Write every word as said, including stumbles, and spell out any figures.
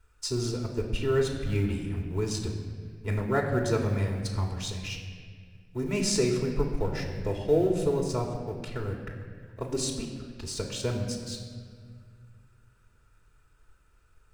of the purest beauty and wisdom in the records of a man's conversation, we may safely proportion the whole philosophical character of the speaker to such sentences.